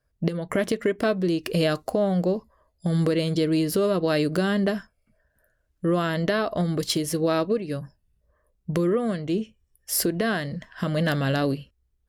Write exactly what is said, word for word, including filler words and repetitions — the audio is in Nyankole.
Democratic Republic eya Congo omu burengye rw'izooba bwa Uganda, Rwanda omu bukiizi bwa buryo, Burundi, Sudan hamwe na Malawi.